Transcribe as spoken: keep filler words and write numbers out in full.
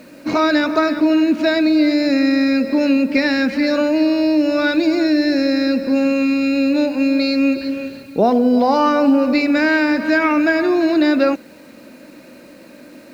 خلقكم فمنكم كافر ومنكم مؤمن والله بما تعملون بصير.